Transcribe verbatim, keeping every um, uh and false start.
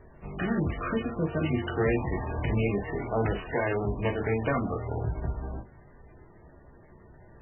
And critical thinking created a community on a scale never been done before.